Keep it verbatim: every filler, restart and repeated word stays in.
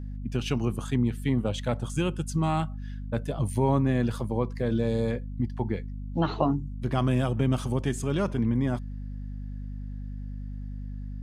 תרשום רווחים יפים וההשקעה תחזיר את עצמה, התיאבון לחברות כאלה מתפוגג. נכון. וגם הרבה מהחברות הישראליות, אני מניח,